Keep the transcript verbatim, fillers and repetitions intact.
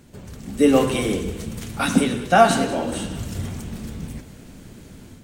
de lo que acertásemos